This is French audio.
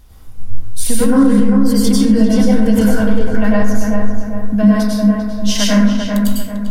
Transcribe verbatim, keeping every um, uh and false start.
Selon le lieu, ce type de navire peut être appelé place, bac, cham.